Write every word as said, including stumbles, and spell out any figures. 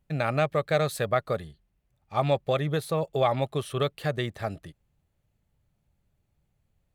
ନାନା ପ୍ରକାର ସେବା କରି, ଆମ ପରିବେଶ ଓ ଆମକୁ ସୁରକ୍ଷା ଦେଇଥାନ୍ତି ।